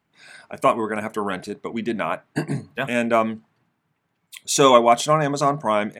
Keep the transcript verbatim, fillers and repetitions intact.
I thought we were going to have to rent it, but we did not. Yeah. And um, so I watched it on Amazon Prime,